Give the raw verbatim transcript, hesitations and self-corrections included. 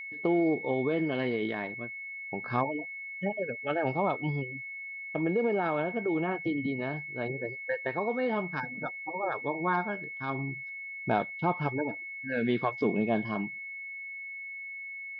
ตู้โอเว่นอะไรใหญ่ๆมาของเขาแล้วใช่แบบอะไรของเขาแบบอือหือทำเป็นเรื่องเป็นราวแล้วก็ดูน่ากินดีนะอะไรเงี้ยแต่แต่แต่เขาก็ไม่ได้ทำขายแบบเขาก็แบบว่างๆก็ทำแบบชอบทำแล้วแบบเออมีความสุขในการทำ